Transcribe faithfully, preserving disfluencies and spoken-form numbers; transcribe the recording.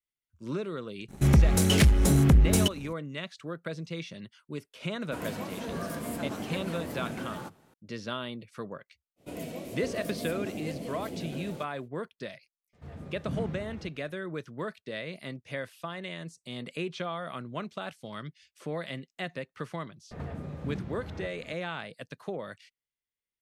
Literally seconds. Nail your next work presentation with Canva presentations at canva dot com, designed for work. This episode is brought to you by Workday. Get the whole band together with Workday and pair finance and H R on one platform for an epic performance. With Workday A I at the core,